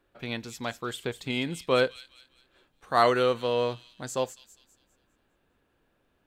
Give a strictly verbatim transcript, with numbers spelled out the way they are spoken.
into my first fifteens, but proud of uh, myself